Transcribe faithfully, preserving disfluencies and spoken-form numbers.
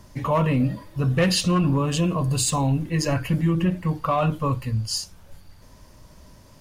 recording, the best-known version of the song is attributed to Carl Perkins.